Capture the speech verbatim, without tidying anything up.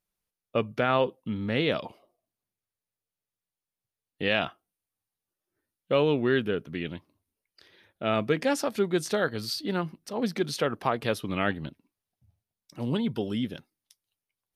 about mayo. Yeah. Got a little weird there at the beginning. Uh, but it got off to a good start because, you know, it's always good to start a podcast with an argument. And when you believe in.